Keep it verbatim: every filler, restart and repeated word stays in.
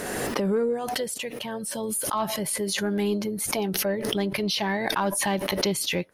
The Rural District Council's offices remained in Stamford, Lincolnshire, outside the district.